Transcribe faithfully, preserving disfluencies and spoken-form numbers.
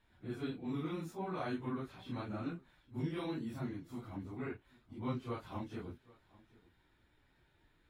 그래서 오늘은 서울 라이벌로 다시 만나는 문경은 이상민 두 감독을 이번 주와 다음 주에